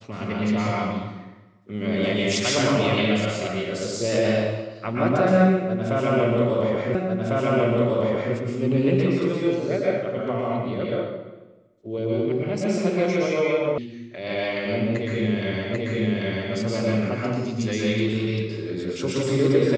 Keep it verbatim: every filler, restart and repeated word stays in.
ما عجبنيش مع م يعني مش حاجة معيّنة بس عليه، بس عامةً أنا فعلًا برضه باحب أنا فعلًا برضه باحب من اللي أنتِ قُلتيه بالذات باحب عمرو دياب، و ومن الناس الهادية شوية آآ ممكن ممكن مثلًا حد جديد زي too late ز شُفتِ too late